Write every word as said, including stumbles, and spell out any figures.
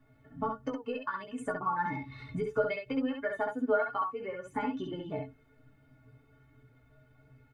भक्तों के आने की संभावना है, जिसको देखते हुए प्रशासन द्वारा काफी व्यवस्थाएं की गई है।